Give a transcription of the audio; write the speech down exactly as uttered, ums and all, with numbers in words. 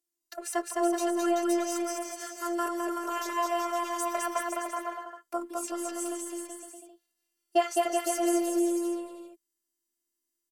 Yes, yes, yes.